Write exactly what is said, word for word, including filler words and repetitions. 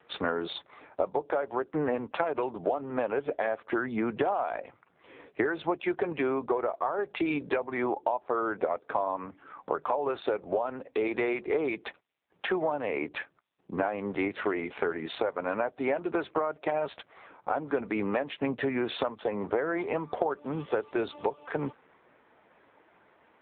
listeners, a book I've written entitled One Minute After You Die. Here's what you can do. Go to r t w offer dot com or call us at one eight eight eight, two one eight, nine three three seven. And at the end of this broadcast, I'm going to be mentioning to you something very important that this book can